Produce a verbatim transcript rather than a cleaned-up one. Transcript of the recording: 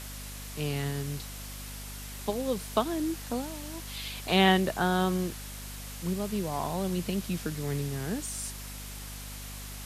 and full of fun. Hello. And um, we love you all, and we thank you for joining us.